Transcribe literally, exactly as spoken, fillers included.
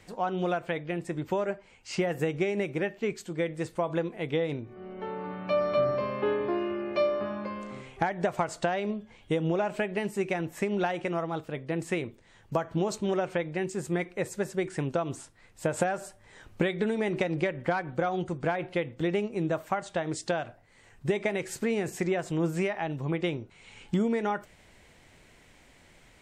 one molar pregnancy before. She has again a great risk to get this problem again. At the first time, a molar pregnancy can seem like a normal pregnancy, but most molar pregnancies make specific symptoms, such as pregnant women can get dark brown to bright red bleeding in the first trimester. They can experience serious nausea and vomiting. You may not